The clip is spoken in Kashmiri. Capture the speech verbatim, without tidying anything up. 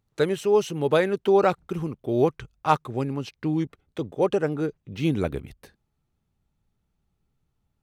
تٔمِس اوس مُبینہٕ طور اکھ کرٛہُن کوٹ، اکھ وۄنمٕژ ٹوپۍ تہٕ گۄٹہِ رنٛگہٕ جین لگٲوِتھ ۔